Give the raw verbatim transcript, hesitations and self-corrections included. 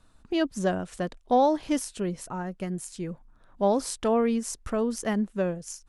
We observe that all histories are against you, all stories, prose and verse.